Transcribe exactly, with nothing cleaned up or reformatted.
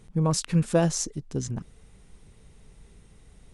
We must confess it does not.